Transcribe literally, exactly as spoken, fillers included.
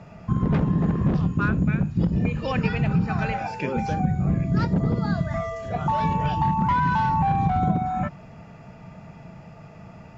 Pak, Pak. Di kon di mana bisa kali.